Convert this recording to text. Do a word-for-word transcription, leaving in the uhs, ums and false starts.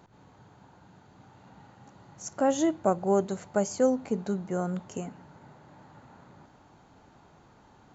скажи погоду в поселке дубенки